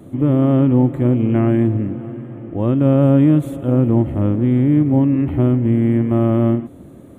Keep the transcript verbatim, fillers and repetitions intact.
بالك العهن ولا يسأل حميم حميما